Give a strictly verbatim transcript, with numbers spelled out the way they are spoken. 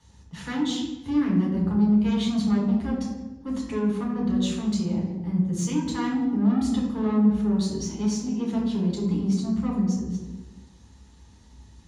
The French, fearing that their communications might be cut, withdrew from the Dutch frontier, and at the same time the Münster Cologne forces hastily evacuated the eastern provinces.